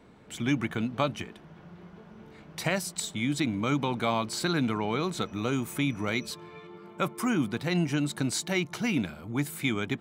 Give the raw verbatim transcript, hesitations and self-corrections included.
lubricant budget. Tests using Mobilguard cylinder oils at low feed rates have proved that engines can stay cleaner with fewer departures.